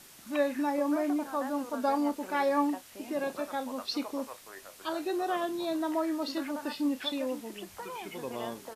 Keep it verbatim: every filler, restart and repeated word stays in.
ze znajomymi chodzą po domu, pukają cukiereczek albo psików. Ale generalnie na moim osiedlu to się nie przyjęło w ogóle.